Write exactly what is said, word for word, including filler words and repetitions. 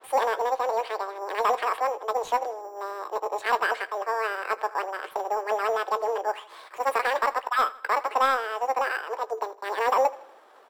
اصل انا انا كان مليون حاجه يعني انا عايز اعمل حاجه اصلا باجي من الشغل مش عارف بقى الحق اللي هو اطبخ ولا اغسل هدوم ولا ولا بجد يوم من البوخ. خصوصا صراحه انا حوار الطبخ ده حوار الطبخ ده زوزو طلع متعب جدا يعني. انا عايز اقول لك